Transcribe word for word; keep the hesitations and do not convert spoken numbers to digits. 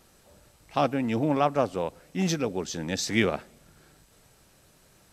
하도日本ラブダぞ인지로 볼 수 있는 시기와